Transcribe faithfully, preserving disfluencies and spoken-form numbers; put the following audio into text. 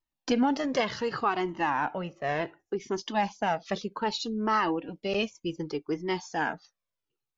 Dim ond yn dechrau chwarae'n dda oedd e wythnos diwethaf, felly cwestiwn mawr yw beth fydd yn digwydd nesaf.